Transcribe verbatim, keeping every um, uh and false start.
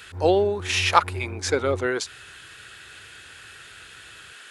"Oh, shocking," said others.